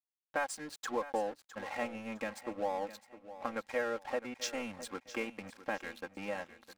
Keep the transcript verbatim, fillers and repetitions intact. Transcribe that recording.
Fastened to a bolt and hanging against the walls hung a pair of heavy chains with gaping fetters at the ends.